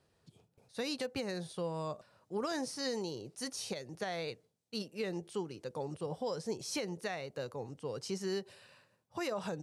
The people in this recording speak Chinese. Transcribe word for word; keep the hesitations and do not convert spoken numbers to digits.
所以就变成说，无论是你之前在立院助理的工作，或者是你现在的工作，其实会有很